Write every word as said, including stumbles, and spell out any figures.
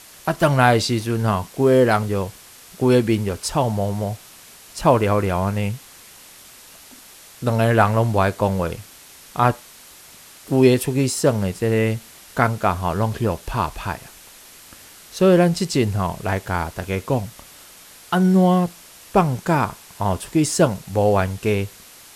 啊，回来的时阵吼，规个人就规个面就臭毛毛、臭聊聊安尼，两个人拢无爱讲话，啊，规个出去耍的这个感觉吼，拢去互拍歹啊。所以咱即阵吼来甲大家讲，安怎放假吼出去耍无冤家，